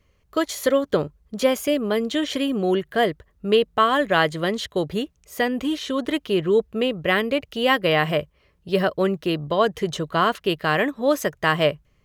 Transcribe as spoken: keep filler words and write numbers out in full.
कुछ स्रोतों, जैसे मंजुश्री मूलकल्प, में पाल राजवंश को भी संधि शूद्र के रूप में ब्रैंडेड किया गया है, यह उनके बौद्ध झुकाव के कारण हो सकता है।